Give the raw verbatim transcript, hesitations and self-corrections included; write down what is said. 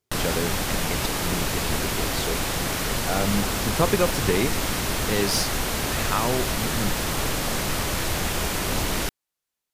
each other and get to communicate in other ways. So um, the topic of today is how you can